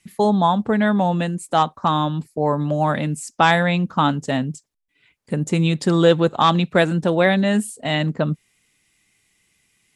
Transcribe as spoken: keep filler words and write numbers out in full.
mompreneur moments dot com for more inspiring content. Continue to live with omnipresent awareness and com-